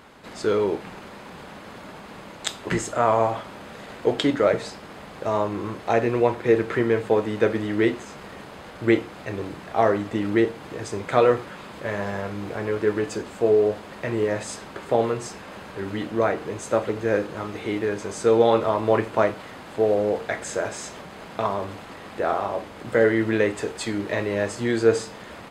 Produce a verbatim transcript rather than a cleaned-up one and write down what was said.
So these are okay drives. Um, I didn't want to pay the premium for the W D rates, rate and then R E D rate as in color, and I know they're rated for N A S performance, the read write and stuff like that. Um, the headers and so on are modified for access. Um, they are very related to N A S users,